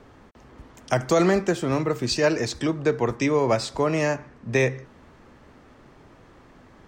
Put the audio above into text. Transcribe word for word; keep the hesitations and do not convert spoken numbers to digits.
Actualmente su nombre oficial es Club Deportivo Baskonia de